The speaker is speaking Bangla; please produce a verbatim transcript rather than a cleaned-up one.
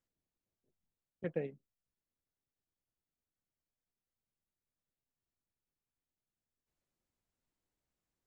সেটাই।